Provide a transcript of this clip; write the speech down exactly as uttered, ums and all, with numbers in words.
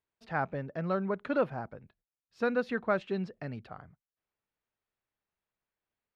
happened and learn what could have happened. Send us your questions anytime.